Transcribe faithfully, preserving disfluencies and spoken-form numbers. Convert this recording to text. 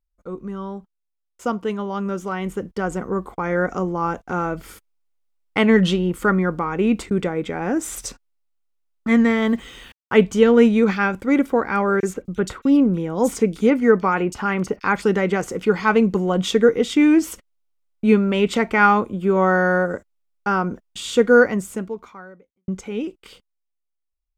oatmeal, something along those lines that doesn't require a lot of energy from your body to digest. And then ideally you have three to four hours between meals to give your body time to actually digest. If you're having blood sugar issues, you may check out your um, sugar and simple carb intake